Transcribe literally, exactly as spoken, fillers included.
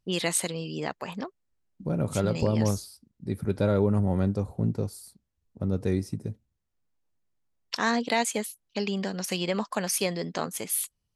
y rehacer mi vida, pues, ¿no? Bueno, Sin ojalá ellos. podamos disfrutar algunos momentos juntos cuando te visite. Ay, gracias. Qué lindo. Nos seguiremos conociendo entonces.